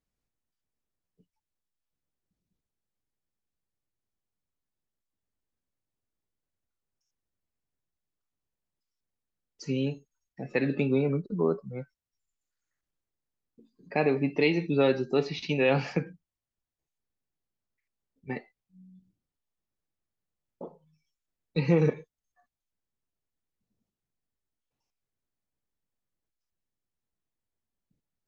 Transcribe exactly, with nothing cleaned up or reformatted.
Sim, a série do Pinguim é muito boa também. Cara, eu vi três episódios, eu tô assistindo ela. Né?